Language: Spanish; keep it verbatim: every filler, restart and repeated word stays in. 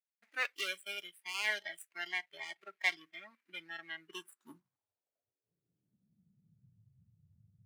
y es egresada de la Escuela Teatro Calidad de Norman Britzky.